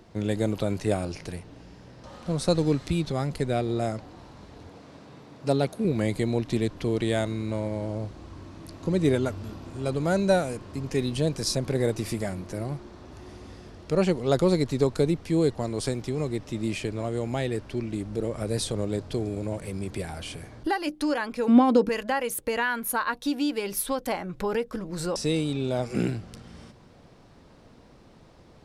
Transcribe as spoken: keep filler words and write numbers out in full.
ne legano tanti altri. Sono stato colpito anche dalla, dall'acume che molti lettori hanno. Come dire, la, la domanda intelligente è sempre gratificante, no? Però la cosa che ti tocca di più è quando senti uno che ti dice non avevo mai letto un libro, adesso ne ho letto uno e mi piace. La lettura è anche un modo per dare speranza a chi vive il suo tempo recluso. Se il...